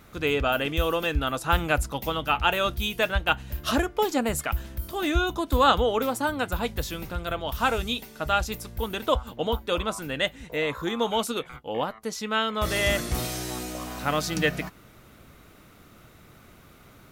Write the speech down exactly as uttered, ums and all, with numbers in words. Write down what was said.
クで言えばレミオロメンのあのさんがつここのか、あれを聞いたらなんか春っぽいじゃないですか。ということはもう俺はさんがつ入った瞬間からもう春に片足突っ込んでると思っておりますんでね、えー、冬ももうすぐ終わってしまうので楽しんでって